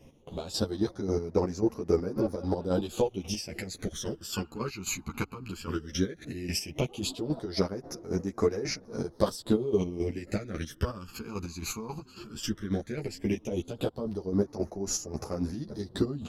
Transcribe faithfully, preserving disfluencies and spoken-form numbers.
bah, ça veut dire que dans les autres domaines, on va demander un effort de dix à quinze pour cent, sans quoi je suis pas capable de faire le budget. Et c'est pas question que j'arrête euh, des collèges euh, parce que euh, l'État n'arrive pas à faire des efforts euh, supplémentaires, parce que l'État est incapable de remettre en cause son train de vie et qu'il